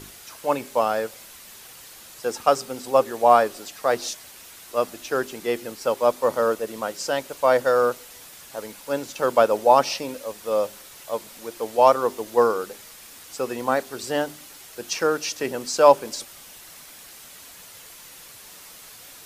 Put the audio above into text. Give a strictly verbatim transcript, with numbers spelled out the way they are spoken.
twenty-five. It says, husbands, love your wives as Christ loved the church and gave himself up for her, that he might sanctify her, having cleansed her by the washing of the of with the water of the word, so that he might present the church to himself in